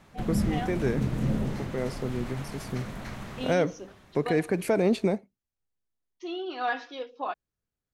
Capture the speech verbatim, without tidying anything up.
Não consegui é. entender. Acompanhar a sua linha de raciocínio. Isso. É, porque aí fica diferente, né? Sim, eu acho que pode.